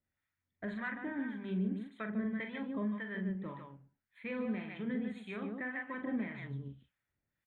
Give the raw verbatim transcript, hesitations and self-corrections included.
Es marquen uns mínims per mantenir el compte d'editor, fer almenys una edició cada quatre mesos.